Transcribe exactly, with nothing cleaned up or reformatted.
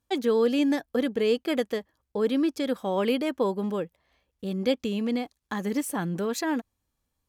ജോലീന്ന് ഒരു ബ്രേക്ക് എടുത്ത് ഒരുമിച്ച് ഒരു ഹോളിഡേ പോകുമ്പോൾ എൻറെ ടീമിന് അതൊരു സന്തോഷാണ്.